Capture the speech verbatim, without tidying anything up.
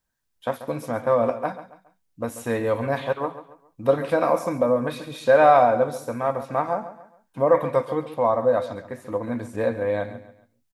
مش عارف تكون سمعتها ولا لأ، بس هي أغنية حلوة لدرجة إن أنا أصلا ببقى ماشي في الشارع لابس السماعة بسمعها. في مرة كنت هتخبط في العربية عشان ركزت في الأغنية بالزيادة يعني.